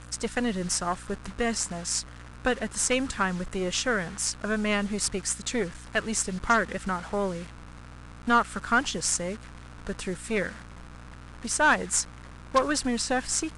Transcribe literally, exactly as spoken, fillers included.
defended himself with the baseness, but at the same time with the assurance, of a man who speaks the truth, at least in part, if not wholly, not for conscience sake, but through fear. Besides, what was Morcerf seeking?